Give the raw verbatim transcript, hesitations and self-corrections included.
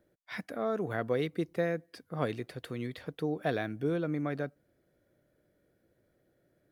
Hát a ruhába épített, hajlítható-nyújtható elemből, ami majd a